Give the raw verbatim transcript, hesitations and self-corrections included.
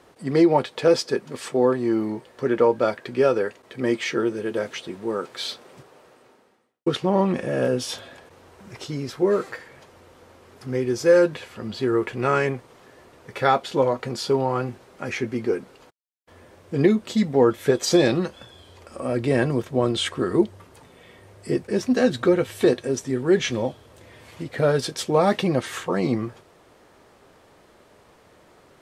You may want to test it before you put it all back together to make sure that it actually works. As long as the keys work from A to Z, from zero to nine, the caps lock and so on, I should be good. The new keyboard fits in, again with one screw. It isn't as good a fit as the original because it's lacking a frame